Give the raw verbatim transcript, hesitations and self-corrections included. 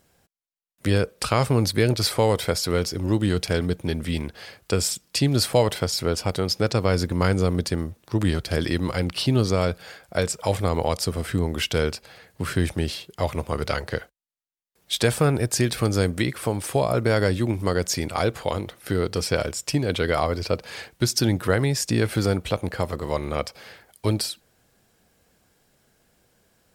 Wir trafen uns während des Forward Festivals im Ruby Hotel mitten in Wien. Das Team des Forward Festivals hatte uns netterweise gemeinsam mit dem Ruby Hotel eben einen Kinosaal als Aufnahmeort zur Verfügung gestellt, wofür ich mich auch nochmal bedanke. Stefan erzählt von seinem Weg vom Vorarlberger Jugendmagazin Alphorn, für das er als Teenager gearbeitet hat, bis zu den Grammys, die er für seine Plattencover gewonnen hat. Und